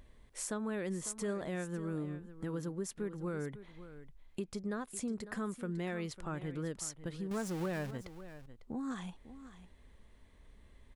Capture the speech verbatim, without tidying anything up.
Somewhere in the still air of the room, there was a whispered word. It did not seem to come from Mary's parted lips, but he was aware of it. Why?